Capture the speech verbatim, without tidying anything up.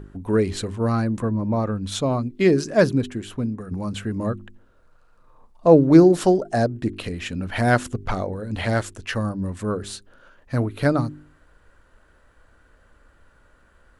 grace of rhyme from a modern song is, as Mister Swinburne once remarked, a willful abdication of half the power and half the charm of verse, and we cannot